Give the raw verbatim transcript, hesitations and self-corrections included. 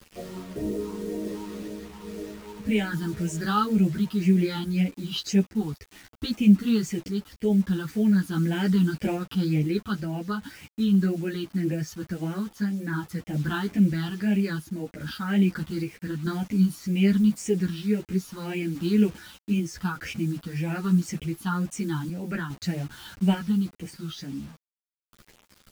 Prijazen pozdrav v rubriki Življenje išče pot. petintrideset let Tom telefona za mlade in otroke je lepa doba in dolgoletnega svetovalca Naceta Breitenbergerja smo vprašali, katerih vrednot in smernic se držijo pri svojem delu in s kakšnimi težavami se klicalci nanje obračajo. Vabljeni k poslušanju.